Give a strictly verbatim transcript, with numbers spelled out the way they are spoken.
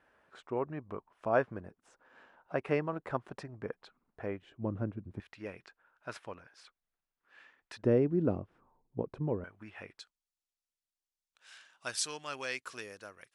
Extraordinary book, five minutes. I came on a comforting bit, page one hundred fifty-eight, as follows. Today we love what tomorrow we hate. I saw my way clear directly.